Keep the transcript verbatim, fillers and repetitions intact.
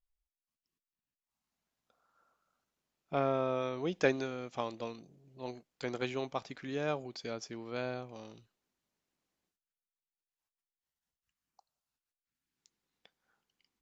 Euh, oui, t'as une, enfin, dans, dans- t'as une région particulière où c'est assez ouvert. euh,